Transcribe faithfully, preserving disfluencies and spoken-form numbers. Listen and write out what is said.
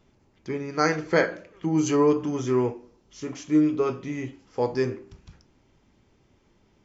twenty nine February two Zero two Zero sixteen thirty fourteen